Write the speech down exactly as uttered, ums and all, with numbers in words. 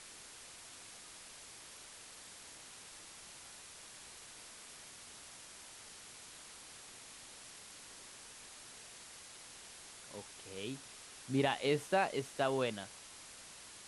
Ok. Mira, esta está buena.